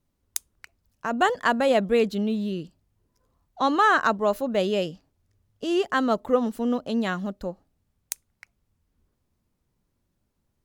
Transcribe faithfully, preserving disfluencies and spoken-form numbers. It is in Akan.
Aban abɛyɛ bridge no yie. Ɔmaa aborɔfo bɛyɛe. Iyi ama kuromfo no anya ahotɔ.